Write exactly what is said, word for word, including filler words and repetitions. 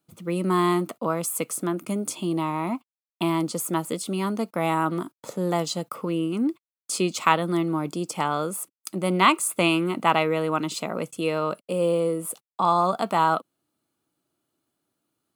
three-month or six-month container and just message me on the gram, Pleasure Queen, to chat and learn more details. The next thing that I really want to share with you is all about